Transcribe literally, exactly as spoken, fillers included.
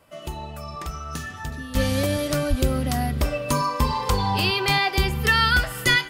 Quiero llorar y me destroza